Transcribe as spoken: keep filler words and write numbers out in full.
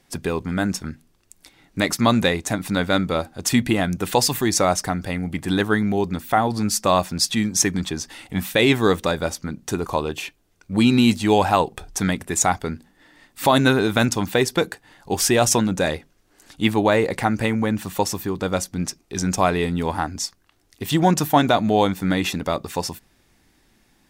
to build momentum. Next Monday, tenth of November, at two p.m, the Fossil Free S O A S campaign will be delivering more than a thousand staff and student signatures in favour of divestment to the college. We need your help to make this happen. Find the event on Facebook or see us on the day. Either way, a campaign win for fossil fuel divestment is entirely in your hands. If you want to find out more information about the fossil